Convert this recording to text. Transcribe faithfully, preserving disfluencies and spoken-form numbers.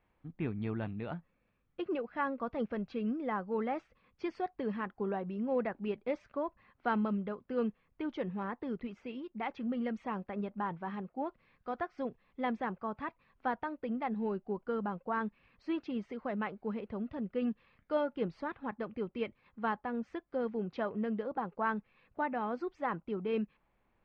tiểu nhiều lần nữa. Ích niệu khang có thành phần chính là Goles, chiết xuất từ hạt của loài bí ngô đặc biệt Escop và mầm đậu tương, tiêu chuẩn hóa từ Thụy Sĩ, đã chứng minh lâm sàng tại Nhật Bản và Hàn Quốc, có tác dụng làm giảm co thắt và tăng tính đàn hồi của cơ bàng quang, duy trì sự khỏe mạnh của hệ thống thần kinh, cơ kiểm soát hoạt động tiểu tiện và tăng sức cơ vùng chậu nâng đỡ bàng quang, qua đó giúp giảm tiểu đêm,